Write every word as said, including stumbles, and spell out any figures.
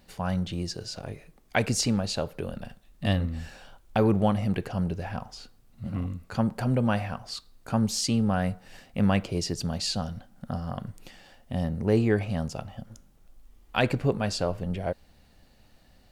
find Jesus. I I could see myself doing that, and mm. I would want him to come to the house. You know, mm. come come to my house. Come see my. In my case, it's my son, um, and lay your hands on him. I could put myself in Jairus.